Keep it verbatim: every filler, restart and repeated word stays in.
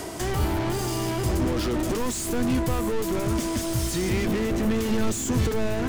Может, просто непогода теребит меня с утра,